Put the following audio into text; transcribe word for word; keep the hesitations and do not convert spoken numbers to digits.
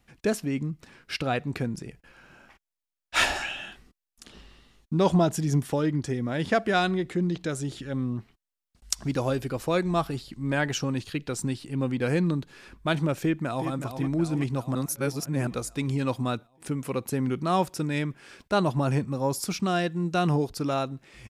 Deswegen streiten können sie. Nochmal zu diesem Folgenthema. Ich habe ja angekündigt, dass ich ähm, wieder häufiger Folgen mache. Ich merke schon, ich kriege das nicht immer wieder hin und manchmal fehlt mir auch fehlt einfach mir auch die Muse, mich nochmal das Ding hier nochmal fünf oder zehn Minuten aufzunehmen, dann nochmal hinten raus zu schneiden, dann hochzuladen.